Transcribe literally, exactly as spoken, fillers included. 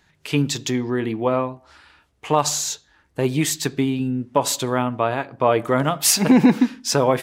keen to do really well. Plus, they're used to being bossed around by by grown-ups. So I